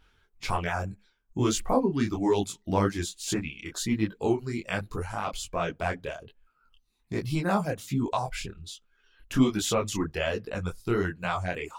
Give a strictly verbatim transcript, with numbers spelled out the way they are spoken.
Chang'an was probably the world's largest city, exceeded only and perhaps by Baghdad. Yet he now had few options. Two of his sons were dead, and the third now had a